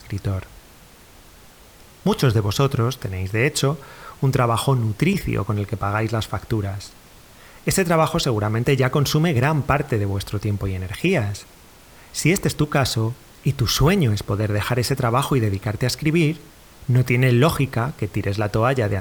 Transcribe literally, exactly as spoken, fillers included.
escritor. Muchos de vosotros tenéis, de hecho, un trabajo nutricio con el que pagáis las facturas. Este trabajo seguramente ya consume gran parte de vuestro tiempo y energías. Si este es tu caso, y tu sueño es poder dejar ese trabajo y dedicarte a escribir, no tiene lógica que tires la toalla de